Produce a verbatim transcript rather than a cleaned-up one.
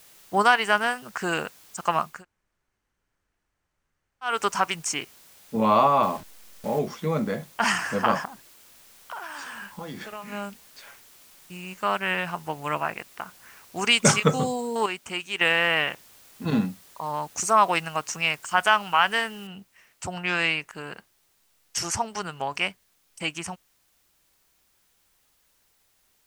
모나리자는 그 잠깐만 그 레오나르도 다빈치. 와, 어우 훌륭한데. 대박. 어이. 그러면 이거를 한번 물어봐야겠다. 우리 지구의 대기를 음, 어, 구성하고 있는 것 중에 가장 많은 종류의 그 주 성분은 뭐게? 대기 성